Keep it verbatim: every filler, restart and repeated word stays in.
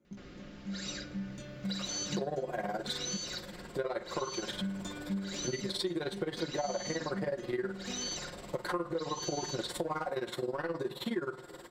Joel has that I purchased. And you can see that it's basically got a hammerhead here, a curved over portion that's flat, and it's rounded here